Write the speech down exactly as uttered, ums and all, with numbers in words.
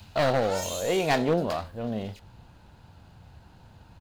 โอ้โหงานยุ่งเหรอช่วงนี้